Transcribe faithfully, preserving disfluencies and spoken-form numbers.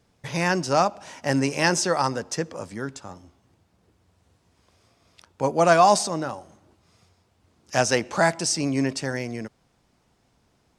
hands up and the answer on the tip of your tongue. But what I also know as a practicing Unitarian Universalist